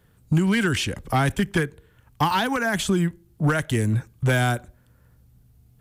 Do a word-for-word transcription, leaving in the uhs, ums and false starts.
new leadership. I think that I would actually reckon that